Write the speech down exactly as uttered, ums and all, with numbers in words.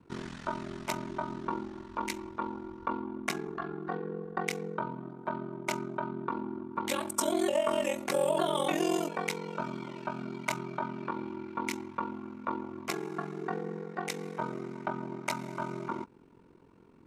Got to let it go on you.